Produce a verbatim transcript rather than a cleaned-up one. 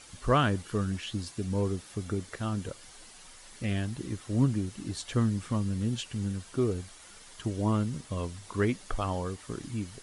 Pride furnishes the motive for good conduct, and, if wounded, is turned from an instrument of good to one of great power for evil.